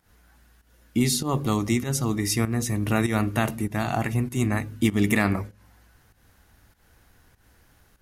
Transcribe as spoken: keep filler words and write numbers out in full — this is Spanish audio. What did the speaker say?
Hizo aplaudidas audiciones en Radio Antártida Argentina y Belgrano.